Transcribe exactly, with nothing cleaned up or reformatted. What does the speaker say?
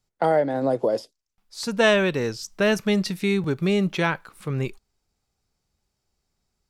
All right, man. Likewise. So there it is. There's my interview with me and Jack from the